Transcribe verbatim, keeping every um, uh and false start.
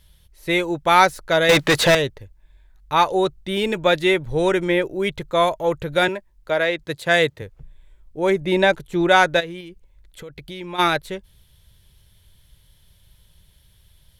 से उपास करैत छथि आ ओ तीन बजे भोरमे उठि कऽ औठगन करैत छथि, ओहि दिनक चूड़ा दही, छोटकी माछ